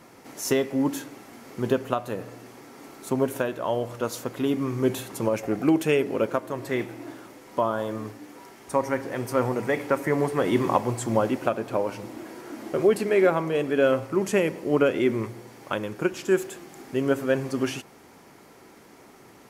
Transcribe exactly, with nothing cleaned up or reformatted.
sehr gut mit der Platte. Somit fällt auch das Verkleben mit zum Beispiel Blue Tape oder Kapton Tape beim Tortrax M zweihundert weg. Dafür muss man eben ab und zu mal die Platte tauschen. Beim Ultimaker haben wir entweder Blue Tape oder eben einen Prittstift, den wir verwenden zur Beschichtung.